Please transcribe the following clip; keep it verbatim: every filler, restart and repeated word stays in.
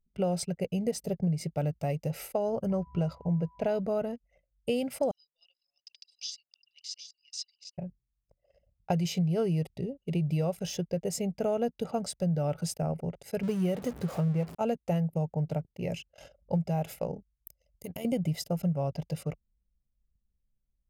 plaaslike en distrikmunisipaliteite faal in hul plig om betroubare en volhoubare water te voorsien aan huis en weeshuise. Addisioneel hiertoe het die D A versoek dat 'n sentrale toegangspunt daar gestel word vir beheerde toegang deur alle tankwa-kontrakteurs om te hervul, ten einde diefstal van water te voorkom.